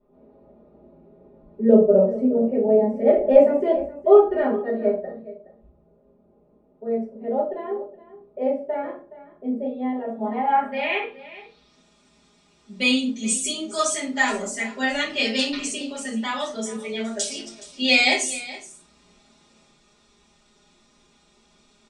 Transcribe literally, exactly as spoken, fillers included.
Lo próximo que voy a hacer es hacer otra tarjeta. Voy a escoger otra. Esta enseña las monedas de veinticinco centavos. ¿Se acuerdan que veinticinco centavos los enseñamos así? diez,